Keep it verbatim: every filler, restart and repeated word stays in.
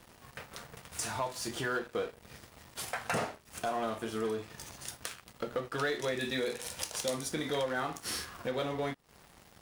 to help secure it, but I don't know if there's really a, a great way to do it. So I'm just going to go around, and what I'm going